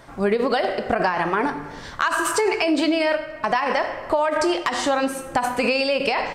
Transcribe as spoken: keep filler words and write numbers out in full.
ഒഴിവുകൾ ഇപ്രകാരമാണ്. Assistant engineer അതായത് ക്വാളിറ്റി അഷ്വറൻസ് തസ്തികയിലേക്ക്